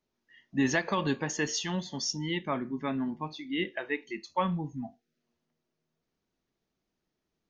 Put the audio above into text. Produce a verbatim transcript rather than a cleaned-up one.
Des accords de passation sont signés par le gouvernement portugais avec les trois mouvements.